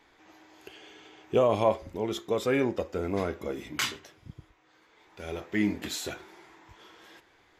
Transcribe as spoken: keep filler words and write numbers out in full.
Jaha, olisiko se iltateen aika, ihmiset? Täällä Pinkissä.